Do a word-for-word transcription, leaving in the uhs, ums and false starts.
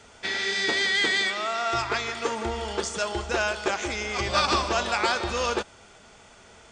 عينه سوداء كحيلة طلعت